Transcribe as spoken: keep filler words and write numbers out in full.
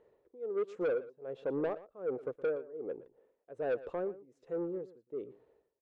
me in rich robes, and I shall not pine for fair raiment, as I have pined these ten years with thee.